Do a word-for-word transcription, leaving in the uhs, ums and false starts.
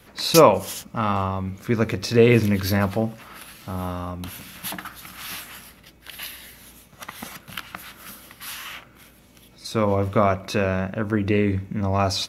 So um, if we look at today as an example, um, so I've got uh, every day in the last